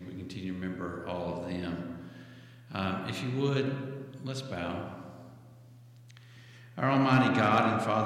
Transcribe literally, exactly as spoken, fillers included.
We continue to remember all of them. Um, if you would, let's bow. Our Almighty God and Father,